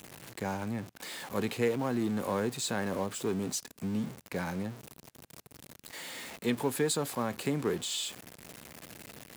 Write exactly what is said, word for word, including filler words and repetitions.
gange, og det kameralignende øjedesign er opstået mindst ni gange. En professor fra Cambridge